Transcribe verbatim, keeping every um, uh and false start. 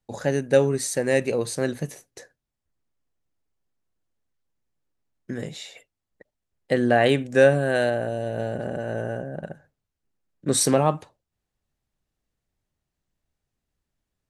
وخد الدوري السنة دي أو السنة اللي فاتت. ماشي. اللعيب ده آه، نص ملعب.